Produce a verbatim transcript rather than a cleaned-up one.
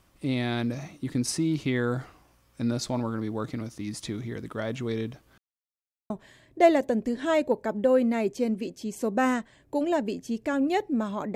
And you can see here in this one we're going to be working with these two here, the graduated. Đây là tuần thứ hai của cặp đôi này trên vị trí số ba, cũng là vị trí cao nhất mà họ